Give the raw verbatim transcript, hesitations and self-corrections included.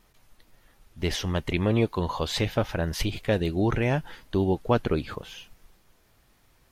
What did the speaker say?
De su matrimonio con Josefa Francisca de Gurrea tuvo cuatro hijos.